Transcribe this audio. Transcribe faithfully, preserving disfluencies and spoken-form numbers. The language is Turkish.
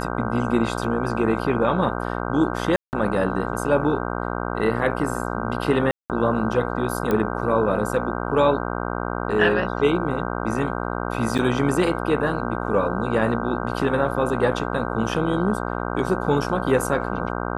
tip bir dil geliştirmemiz gerekirdi ama bu şey aklıma geldi. Mesela bu e, herkes bir kelime kullanacak diyorsun ya, öyle bir kural var. Mesela bu kural e, Evet. şey mi, bizim fizyolojimize etki eden bir kural mı? Yani bu bir kelimeden fazla gerçekten konuşamıyor muyuz? Yoksa konuşmak yasak mı?